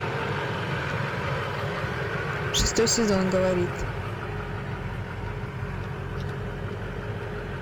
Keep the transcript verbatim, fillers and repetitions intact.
Шестой сезон говорит.